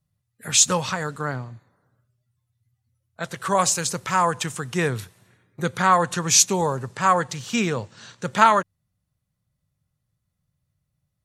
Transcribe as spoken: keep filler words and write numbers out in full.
There's no higher ground. At the cross, there's the power to forgive, the power to restore, the power to heal, the power